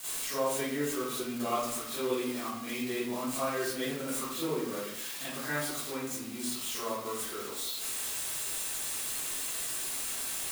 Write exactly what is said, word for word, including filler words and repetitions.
straw figure for certain gods of fertility on May Day bonfires may have been a fertility rite, and perhaps explains the use of straw birth girdles.